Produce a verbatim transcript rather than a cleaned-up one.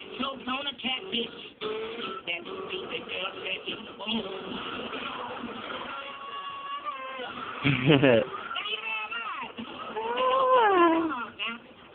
So don't attack this. That stupid girl said in the moon. Stay there, man.